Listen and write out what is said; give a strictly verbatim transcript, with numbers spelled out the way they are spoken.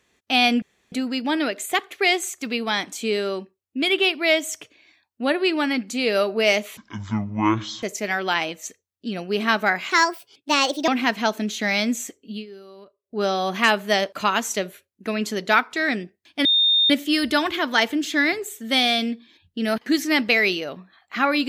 And do we want to accept risk? Do we want to mitigate risk? What do we want to do with the risk that's in our lives? You know, we have our health, that if you don't have health insurance, you will have the cost of going to the doctor. And, and if you don't have life insurance, then, you know, who's going to bury you? How are you